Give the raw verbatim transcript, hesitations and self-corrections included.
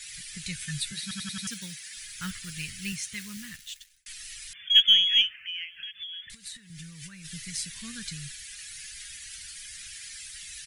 The difference was not noticeable. Outwardly, at least, they were matched. Would soon do away with this equality.